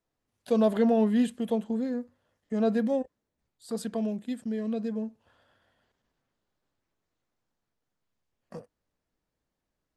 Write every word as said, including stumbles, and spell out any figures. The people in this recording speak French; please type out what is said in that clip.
T'en as vraiment envie, je peux t'en trouver, hein. Il y en a des bons. Ça, c'est pas mon kiff, mais il y en a des bons.